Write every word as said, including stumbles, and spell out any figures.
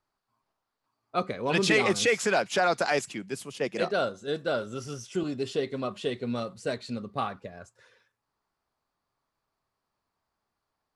Okay, well, it, sh- it shakes it up. Shout out to Ice Cube. This will shake it, it up. It does. It does. This is truly the shake 'em up, shake 'em up section of the podcast.